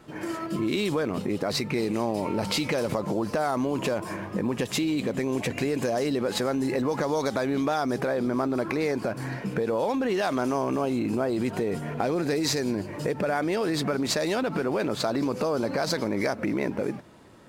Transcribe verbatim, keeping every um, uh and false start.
Y bueno, así que no, las chicas de la facultad, muchas, muchas chicas, tengo muchas clientes, ahí le, se van, el boca a boca también va, me trae, me manda una clienta, pero hombre y dama, no, no hay, no hay, viste, algunos te dicen, es para mí o dicen para mi señora, pero bueno, salimos todos en la casa con el gas pimienta, ¿viste?